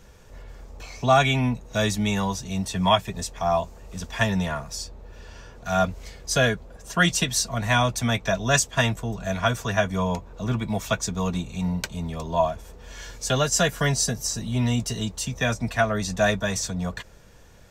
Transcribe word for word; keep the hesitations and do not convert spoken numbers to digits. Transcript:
plugging those meals into MyFitnessPal is a pain in the ass. Um, so three tips on how to make that less painful and hopefully have your a little bit more flexibility in, in your life. So let's say, for instance, that you need to eat two thousand calories a day based on your